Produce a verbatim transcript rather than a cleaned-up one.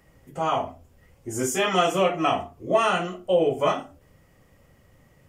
The power is the same as what now? one over